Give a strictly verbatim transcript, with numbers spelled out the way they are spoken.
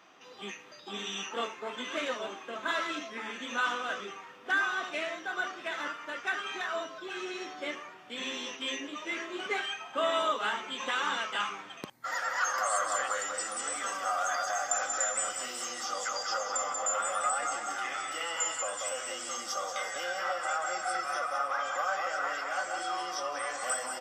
いいとこ見せようとはい振り回るだけど間違ったガチャを引いて力みすぎて壊しちゃった。